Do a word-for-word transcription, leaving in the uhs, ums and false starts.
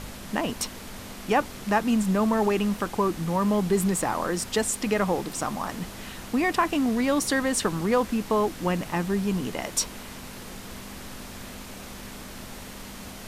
night. Yep, that means no more waiting for, quote, normal business hours just to get a hold of someone. We are talking real service from real people whenever you need it.